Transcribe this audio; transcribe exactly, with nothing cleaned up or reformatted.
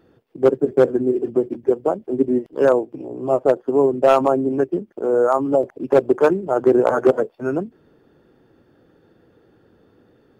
በርተሰር ለሚሄድበት ይገባል እንግዲህ ያው ማሳስበው እንዳማኝነት አምላክ ይጠብቀን ሀገር ሀገራችንንም